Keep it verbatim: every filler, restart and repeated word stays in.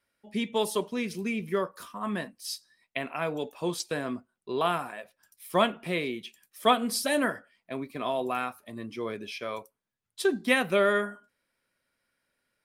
people. So please leave your comments and I will post them live, front page, front and center, and we can all laugh and enjoy the show together.